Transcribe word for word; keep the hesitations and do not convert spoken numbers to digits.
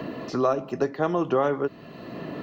It's like the camel driver